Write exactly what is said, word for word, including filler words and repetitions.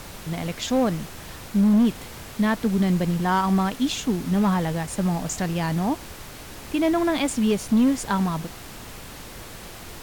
na eleksyon. Ngunit, natugunan ba nila ang mga issue na mahalaga sa mga Australiano? Tinanong ng S B S News ang mga